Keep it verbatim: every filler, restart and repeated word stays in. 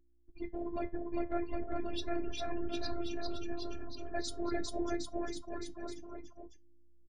Export, export, export, export, export, export.